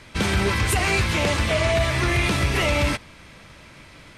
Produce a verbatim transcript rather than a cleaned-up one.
We're taking everything.